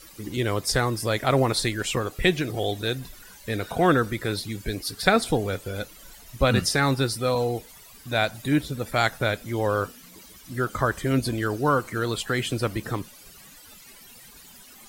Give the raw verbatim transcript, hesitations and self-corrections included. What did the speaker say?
you know, it sounds like, I don't want to say you're sort of pigeonholed in a corner because you've been successful with it, but mm. it sounds as though that due to the fact that your your cartoons and your work, your illustrations have become